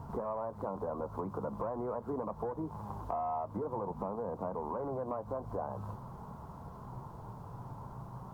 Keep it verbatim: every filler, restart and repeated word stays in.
Caroline's Countdown this week with a brand new entry, number forty. A uh, beautiful little song there entitled Raining in My Sunshine.